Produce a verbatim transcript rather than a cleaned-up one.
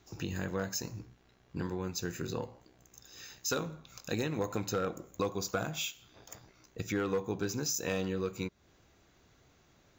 beehive waxing. Number one search result. So, again, welcome to Local Splash. If you're a local business and you're looking